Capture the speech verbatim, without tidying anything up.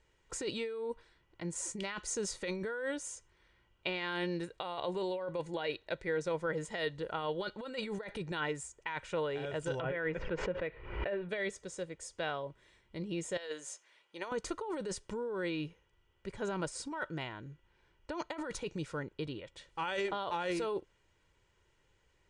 looks at you and snaps his fingers, and uh, a little orb of light appears over his head. Uh, one one that you recognize actually as, as a, a very specific, a very specific spell. And he says, "You know, I took over this brewery because I'm a smart man. Don't ever take me for an idiot." I uh, I so